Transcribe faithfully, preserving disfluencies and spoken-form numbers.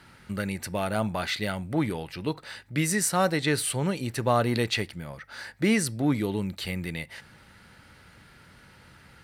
dan itibaren başlayan bu yolculuk bizi sadece sonu itibariyle çekmiyor. Biz bu yolun kendini